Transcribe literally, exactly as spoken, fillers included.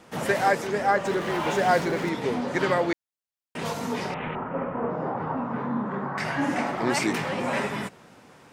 Say hi to, say hi to the people, say hi to the people. Get them out with. Let me see.